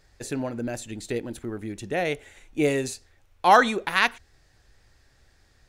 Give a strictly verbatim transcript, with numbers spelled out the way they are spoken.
this in one of the messaging statements we reviewed today, is are you actually